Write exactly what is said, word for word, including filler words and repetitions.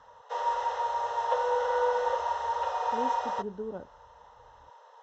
слышь ты придурок